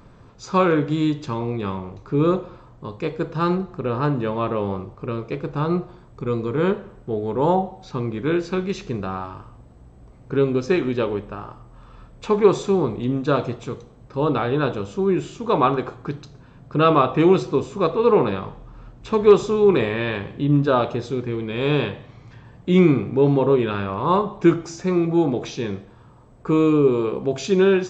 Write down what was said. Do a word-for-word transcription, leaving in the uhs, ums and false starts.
설기정령, 그 어, 깨끗한 그러한 영화로운 그런 깨끗한 그런 거를 목으로 성기를 설기시킨다. 그런 것에 의지하고 있다. 초교 수운, 임자, 개축 더 난리 나죠. 수, 수가 많은데 그, 그, 그나마 대운에서도 수가 또 들어오네요. 초교 수운에 임자, 개수 대운에 잉, 뭐뭐로 인하여 득, 생부, 목신, 그 목신을